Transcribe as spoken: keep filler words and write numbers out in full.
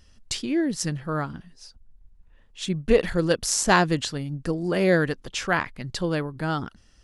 tears in her eyes. She bit her lips savagely and glared at the track until they were gone.